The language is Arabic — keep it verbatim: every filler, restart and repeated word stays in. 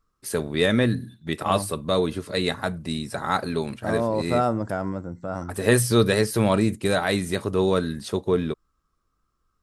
يسوي ويعمل اه. بيتعصب بقى ويشوف اي حد يزعق له ومش عارف اه ايه. فاهمك عامة، فاهم. هتحسه تحسه مريض كده، عايز ياخد هو الشو كله.